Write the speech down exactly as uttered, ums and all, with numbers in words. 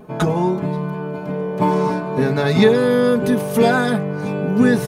gold, and I yearn to fly with